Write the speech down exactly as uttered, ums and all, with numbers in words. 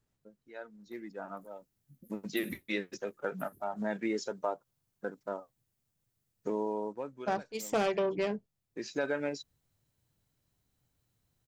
कि यार मुझे भी जाना था, मुझे भी ये सब करना था, मैं भी ये सब बात करता। तो बहुत बुरा काफी लगता है मुझे। सैड हो गया। इसलिए अगर मैं